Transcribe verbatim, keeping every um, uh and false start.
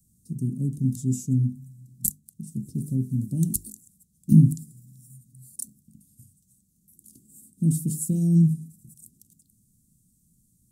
to the open position, this will click open the back. Once for film,